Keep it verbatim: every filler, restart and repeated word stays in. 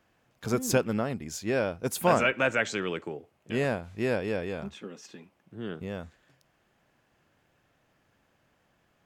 because it's mm. set in the nineties. Yeah, it's fun. That's, that's actually really cool. Yeah, yeah, yeah, yeah. yeah. Interesting. Yeah. yeah.